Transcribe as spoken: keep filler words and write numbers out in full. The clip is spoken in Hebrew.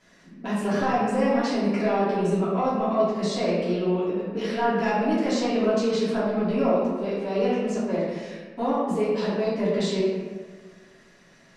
בהצלחה עם זה, מה שנקרא, כאילו זה מאוד מאוד קשה, כאילו בכלל גרמנית קשה למרות שיש לפעמים עדויות והילד מספר, פה זה הרבה יותר קשה.